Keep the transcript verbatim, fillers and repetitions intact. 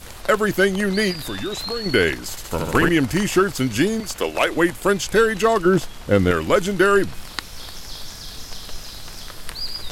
Everything you need for your spring days, from premium t-shirts and jeans to lightweight French terry joggers and their legendary